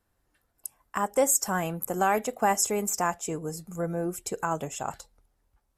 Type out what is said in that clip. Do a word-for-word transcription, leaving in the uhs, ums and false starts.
At this time, the large equestrian statue was removed to Aldershot.